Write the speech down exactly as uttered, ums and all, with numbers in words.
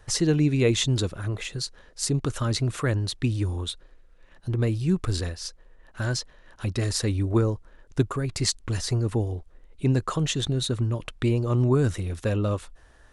Blessed alleviations of anxious, sympathizing friends be yours, and may you possess, as I dare say you will, the greatest blessing of all, in the consciousness of not being unworthy of their love.